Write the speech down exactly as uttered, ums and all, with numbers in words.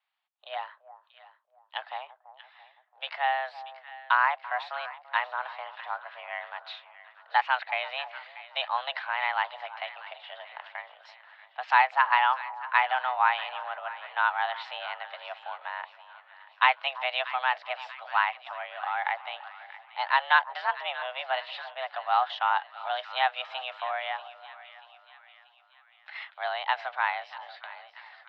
Yeah, yeah, okay. Because I personally, I'm not a fan of photography very much. That sounds crazy. The only kind I like is like taking pictures with my friends. Besides that, I don't, I don't know why anyone would not rather see it in a video format. I think video formats gives life to where you are, I think. And I'm not, it doesn't have to be a movie, but it just has to be like a well shot. Really, yeah, have you seen Euphoria? Really? I'm surprised. I'm surprised.